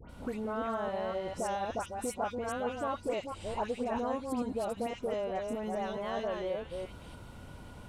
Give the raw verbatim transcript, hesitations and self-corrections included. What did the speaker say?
Effectivement, ça a parti par l'impression qu'avec l'annonce qu'ils nous ont faite la semaine dernière, là,